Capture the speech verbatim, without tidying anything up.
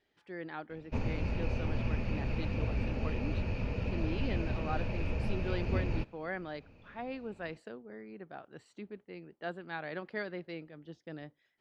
After an outdoors experience, feels so much more connected to what's important to me, and a lot of things that seemed really important before, I'm like, why was I so worried about this stupid thing that doesn't matter? I don't care what they think. I'm just gonna